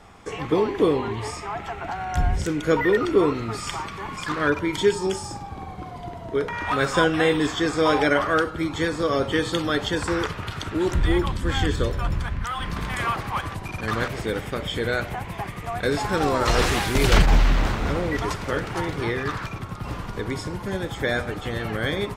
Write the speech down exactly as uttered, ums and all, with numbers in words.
Boom booms. Some kaboom booms. Some R P chisels. My son's name is Jizzle. I got an R P chisel. I'll jizzle my chisel. Whoop whoop for shizzle. Alright, Michael's gotta fuck shit up. I just kinda want to R P G, like, oh, we just park right here. There'd be some kind of traffic jam, right?